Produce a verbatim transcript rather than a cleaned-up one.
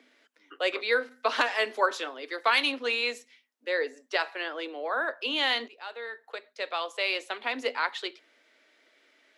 Like if you're, unfortunately, if you're finding fleas, there is definitely more. And the other quick tip I'll say is sometimes it actually